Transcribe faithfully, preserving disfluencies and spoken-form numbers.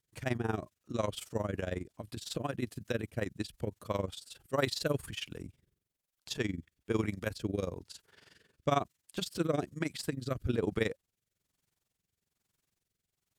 came out last Friday, I've decided to dedicate this podcast very selfishly to building better worlds. But just to like mix things up a little bit,